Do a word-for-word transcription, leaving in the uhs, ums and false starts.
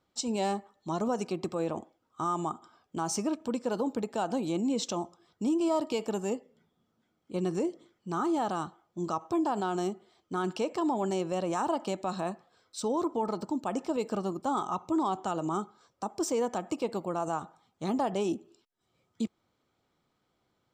சிங்க மறுவாதி கெட்டு போயிடும். ஆமாம், நான் சிகரெட் பிடிக்கிறதும் பிடிக்காதும் என்ன இஷ்டம், நீங்கள் யார் கேட்குறது? என்னது, நான் யாரா? உங்கள் அப்பன்டா நான். நான் கேட்காம உன்னை வேறு யாரா கேட்பாக? சோறு போடுறதுக்கும் படிக்க வைக்கிறதுக்கு தான் அப்பனும் ஆத்தாளமா? தப்பு செய்தால் தட்டி கேட்கக்கூடாதா? ஏண்டா டேய்,